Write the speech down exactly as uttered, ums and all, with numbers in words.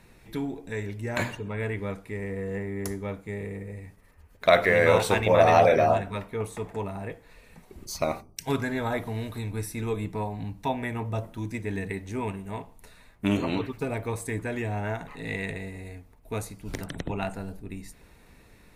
Tu eh, il ghiaccio, magari qualche, qualche Qualche anima- orso animale polare là. particolare, qualche orso polare, Sa. o te ne vai comunque in questi luoghi po- un po' meno battuti delle regioni, no? Purtroppo Mhm. tutta la costa italiana è quasi tutta popolata da turisti.